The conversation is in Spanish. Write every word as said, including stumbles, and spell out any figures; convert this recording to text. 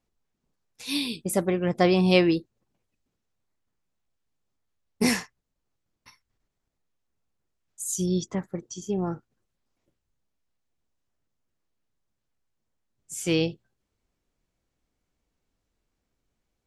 Esa película está bien heavy. Sí, está fuertísima. Sí.